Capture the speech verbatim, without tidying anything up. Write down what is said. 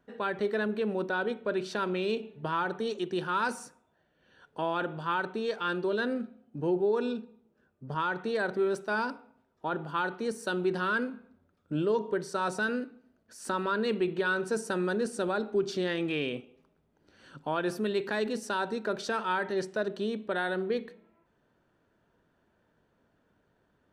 पाठ्यक्रम के मुताबिक परीक्षा में भारतीय इतिहास और भारतीय आंदोलन, भूगोल, भारतीय अर्थव्यवस्था और भारतीय संविधान, लोक प्रशासन, सामान्य विज्ञान से संबंधित सवाल पूछे जाएंगे। और इसमें लिखा है कि सातवीं कक्षा आठ स्तर की प्रारंभिक